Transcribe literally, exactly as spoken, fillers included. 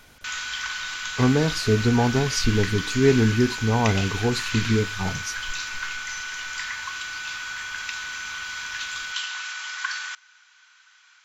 Omer se demanda s'il avait tué le lieutenant à la grosse figure rase.